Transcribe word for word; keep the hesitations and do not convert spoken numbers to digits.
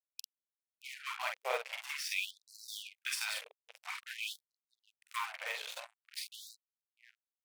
like go to P T C. This is